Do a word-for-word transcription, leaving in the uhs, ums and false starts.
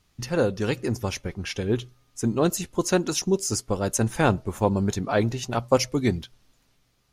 Teller direkt ins Waschbecken stellt, sind neunzig Prozent des Schmutzes bereits entfernt, bevor man mit dem eigentlichen Abwasch beginnt.